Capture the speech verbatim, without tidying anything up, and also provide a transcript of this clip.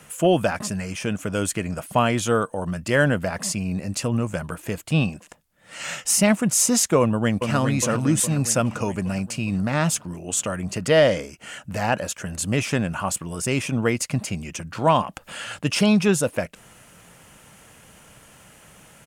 full vaccination for those getting the Pfizer or Moderna vaccine until November fifteenth. San Francisco and Marin counties are loosening some COVID nineteen mask rules starting today. That as transmission and hospitalization rates continue to drop. The changes affect